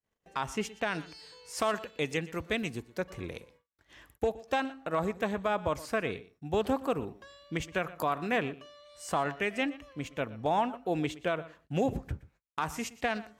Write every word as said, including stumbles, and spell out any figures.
आसिस्टांट Salt agent रूपे नियुक्त थिले। पोक्तान रहित हेबा वर्षरे बोध करू mister kernel Salt agent, mister bond और मिस्टर मुफ्ट आसिस्टांट